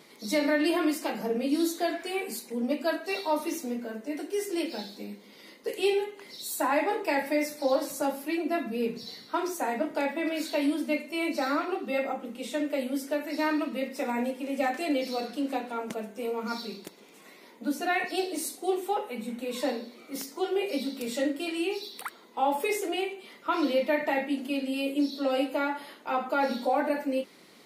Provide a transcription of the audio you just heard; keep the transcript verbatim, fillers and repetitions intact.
Generally हम इसका घर में यूज करते हैं, स्कूल में करते हैं, ऑफिस में करते हैं। तो किस लिए करते हैं? तो इन cyber cafes for suffering the web, हम साइबर कैफे में इसका यूज देखते हैं, जहां हम लोग वेब एप्लीकेशन का यूज करते हैं, जहां हम लोग वेब चलाने के लिए जाते हैं, नेटवर्किंग का काम करते हैं वहां पे। दूसरा है in school for education, school में एजुकेशन के लिए। ऑफिस में हम लेटर टाइपिंग के लिए, एम्प्लॉय का आपका रिकॉर्ड रखने